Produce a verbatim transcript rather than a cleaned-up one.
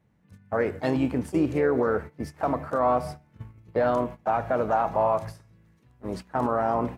All right, and you can see here where he's come across, down, back out of that box, and he's come around